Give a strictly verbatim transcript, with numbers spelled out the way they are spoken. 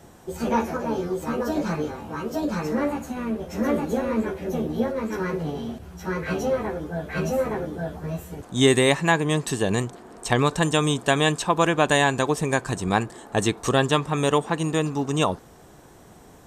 세 가지 선언이 완전히 다르요. 완전히 다르요. 전환 자체라는 게 전환 자체라는 게 굉장히 위험한 상황인데 저한테 안전하다고 이걸 안전하다고 이걸 권했어요. 이에 대해 하나금융투자는 잘못한 점이 있다면 처벌을 받아야 한다고 생각하지만 아직 불안전 판매로 확인된 부분이 없.